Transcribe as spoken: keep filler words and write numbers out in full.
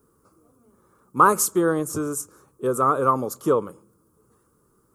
My experiences is it almost killed me.